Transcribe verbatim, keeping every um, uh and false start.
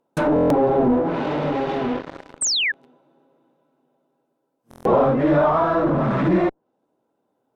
وبعهد